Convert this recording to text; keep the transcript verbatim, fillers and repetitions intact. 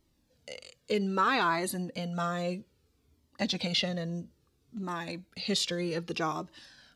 in my eyes and in my education and my history of the job,